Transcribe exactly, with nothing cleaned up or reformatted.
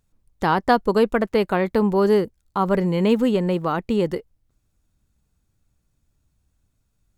தாத்தா புகைப்படத்தை கழட்டும்போது அவரின் நினைவு என்னை வாட்டியது.